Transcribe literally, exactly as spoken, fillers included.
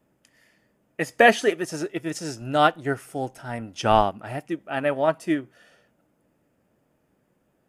especially if this is if this is not your full-time job. I have to, and I want to